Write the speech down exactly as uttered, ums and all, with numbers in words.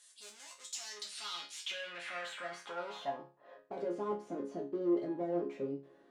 He had not returned to France during the First Restoration, but his absence had been involuntary.